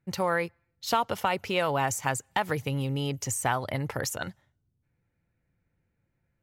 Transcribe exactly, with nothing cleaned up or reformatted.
inventory, Shopify P O S has everything you need to sell in person.